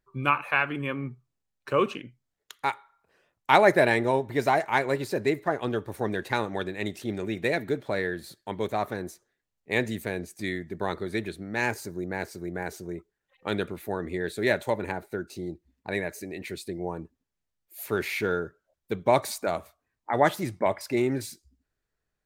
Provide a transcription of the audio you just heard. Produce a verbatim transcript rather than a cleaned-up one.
not having him coaching. I, I like that angle because I, I, like you said, they've probably underperformed their talent more than any team in the league. They have good players on both offense and defense. Do the Broncos? They just massively, massively, massively underperform here. So yeah, twelve and a half, thirteen. I think that's an interesting one for sure. The Bucs stuff. I watch these Bucs games